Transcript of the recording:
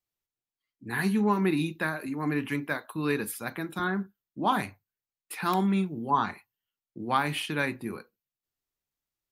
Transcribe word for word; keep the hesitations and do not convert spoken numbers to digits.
Now you want me to eat that? You want me to drink that Kool-Aid a second time? Why? Tell me why. Why should I do it?